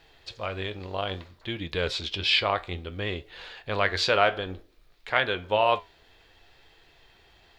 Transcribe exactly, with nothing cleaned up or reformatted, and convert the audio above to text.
by the in-line duty deaths is just shocking to me. And like I said, I've been kind of involved